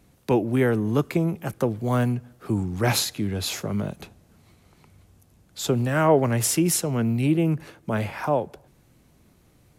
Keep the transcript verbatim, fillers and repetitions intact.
but we are looking at the one who rescued us from it. So now when I see someone needing my help,